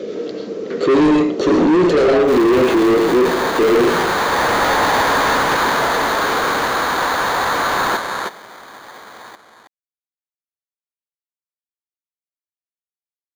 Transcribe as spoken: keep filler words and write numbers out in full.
Could, could you tell me what your good day?